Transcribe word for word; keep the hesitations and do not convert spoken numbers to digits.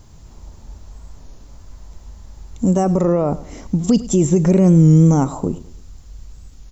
добро выйти из игры нахуй